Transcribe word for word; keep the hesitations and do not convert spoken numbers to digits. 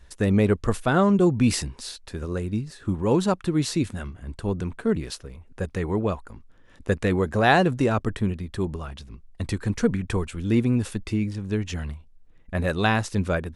They made a profound obeisance to the ladies, who rose up to receive them and told them courteously that they were welcome, that they were glad of the opportunity to oblige them, and to contribute towards relieving the fatigues of their journey, and at last invited